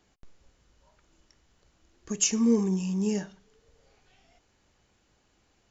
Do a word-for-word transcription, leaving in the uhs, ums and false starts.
почему мне не